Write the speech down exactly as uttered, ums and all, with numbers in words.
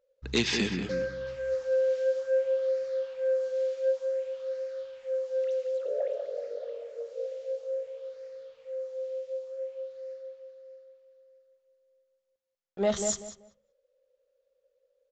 F M. Merci.